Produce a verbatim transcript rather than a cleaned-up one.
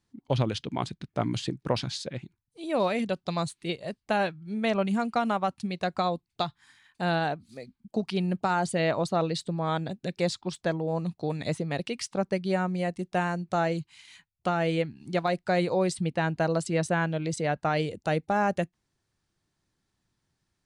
osallistumaan sitten tämmöisiin prosesseihin? Joo, ehdottomasti. Että meillä on ihan kanavat, mitä kautta ää, kukin pääsee osallistumaan keskusteluun, kun esimerkiksi strategiaa mietitään tai, tai ja vaikka ei olisi mitään tällaisia säännöllisiä tai, tai päätettyjä